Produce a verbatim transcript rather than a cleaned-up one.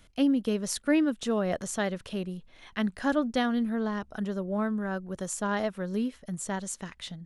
Amy gave a scream of joy at the sight of Katy, and cuddled down in her lap under the warm rug with a sigh of relief and satisfaction.